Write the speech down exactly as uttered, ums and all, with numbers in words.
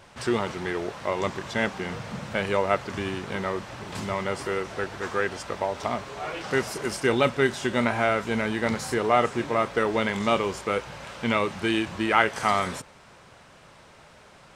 two hundred meter Olympic champion, and he'll have to be, you know, known as the, the, the greatest of all time. It's, it's the Olympics. You're going to have, you know, you're going to see a lot of people out there winning medals, but, you know, the, the icons.